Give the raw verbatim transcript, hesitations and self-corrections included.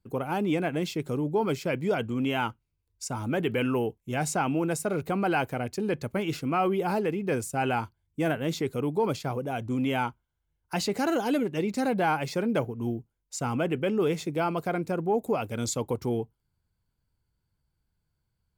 Alƙur'ani yana ɗan shekaru goma sha biyu a duniya. Ahmadu Bello ya samu nasarar kammala karatun littattafan Ishmawi, Ahalari da Risala yana ɗan shekaru goma sha hudu a duniya. A shekarar alif ɗari tara da ashirin da hudu, Ahmadu Bello ya shiga makarantar boko a garin Sokoto.